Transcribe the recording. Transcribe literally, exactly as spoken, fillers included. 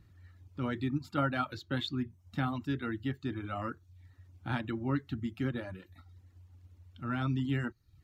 Though I didn't start out especially talented or gifted at art, I had to work to be good at it. Around the year